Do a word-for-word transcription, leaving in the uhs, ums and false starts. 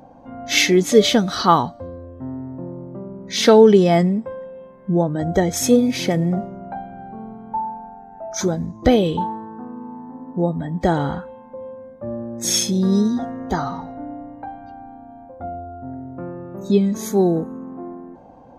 十字圣号，收敛我们的心神，准备我们的祈祷。因父